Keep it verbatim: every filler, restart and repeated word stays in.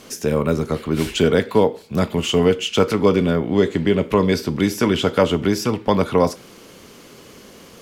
Evo, ne znam kako bi drugčije rekao, nakon što već četiri godine uvijek je bio na prvom mjestu Brisel i šta kaže Brisel, pa onda Hrvatska.